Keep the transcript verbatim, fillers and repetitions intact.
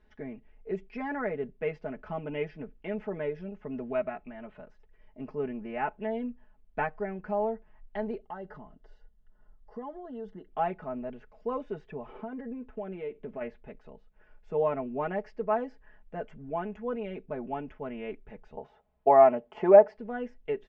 screen is generated based on a combination of information from the web app manifest, including the app name, background color, and the icons. Chrome will use the icon that is closest to one hundred twenty-eight device pixels. So on a one X device, that's one twenty-eight by one twenty-eight pixels. Or on a two X device, it's